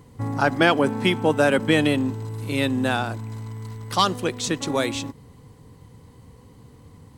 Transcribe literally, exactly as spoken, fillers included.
I've met with people that have been in, in uh, conflict situations.